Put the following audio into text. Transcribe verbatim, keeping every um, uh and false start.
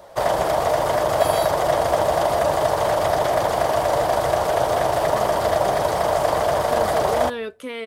그래서 오늘 이렇게